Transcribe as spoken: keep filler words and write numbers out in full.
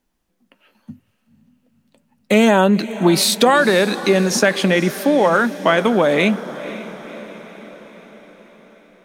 And we started in section eighty-four, by the way,